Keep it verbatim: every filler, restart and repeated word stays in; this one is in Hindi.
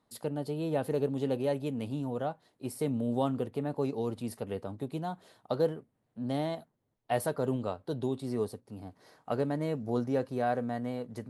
करना चाहिए, या फिर अगर मुझे लगे यार ये नहीं हो रहा, इससे मूव ऑन करके मैं कोई और चीज़ कर लेता हूँ। क्योंकि ना अगर मैं ऐसा करूँगा तो दो चीज़ें हो सकती हैं। अगर मैंने बोल दिया कि यार मैंने जित